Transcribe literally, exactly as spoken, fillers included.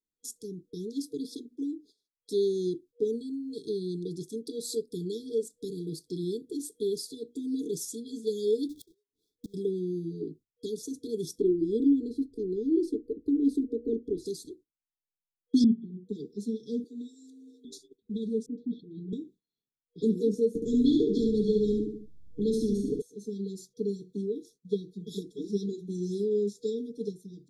campañas, por ejemplo, que ponen en los distintos canales para los clientes, eso tú lo recibes ya hecho y lo haces para distribuirlo en esos canales, o cómo es un poco el proceso. Sí, o sea, hay como varias oficinas, ¿no? Entonces, a mí ya me llevan los ideas, o sea, las creativas, ya completas, o sea, los videos, todo lo que ya se va a